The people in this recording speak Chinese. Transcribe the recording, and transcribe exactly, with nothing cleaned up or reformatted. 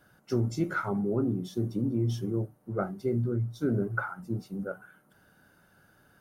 主机卡模拟是仅仅使用软件对智能卡进行的。